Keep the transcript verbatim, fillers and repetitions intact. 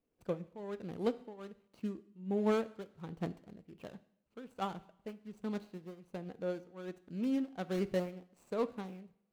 going forward, and I look forward to more great content in the future. First off, thank you so much to Jason. Those words mean everything. So kind.